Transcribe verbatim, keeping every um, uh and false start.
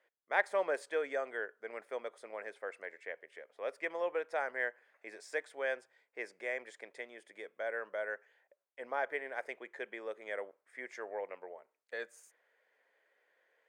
Max Homa is still younger than when Phil Mickelson won his first major championship. So let's give him a little bit of time here. He's at six wins. His game just continues to get better and better. In my opinion, I think we could be looking at a future world number one. It's